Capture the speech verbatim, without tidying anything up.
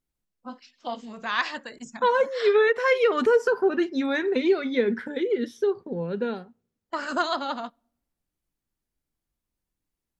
好复杂呀、等一下，他以为他有，他是活的；以为没有，也可以是活的。